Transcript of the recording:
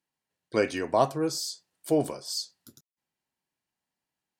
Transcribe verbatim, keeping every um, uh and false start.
Plagiobathras fulvus.